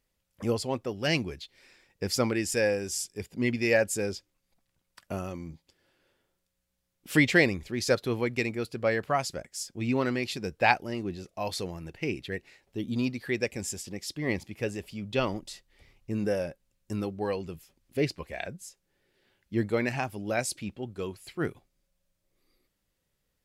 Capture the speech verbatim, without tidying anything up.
You also want the language. If somebody says, if maybe the ad says, um, free training, three steps to avoid getting ghosted by your prospects. Well, you want to make sure that that language is also on the page, right? That you need to create that consistent experience, because if you don't, in the, in the world of Facebook ads, you're going to have less people go through.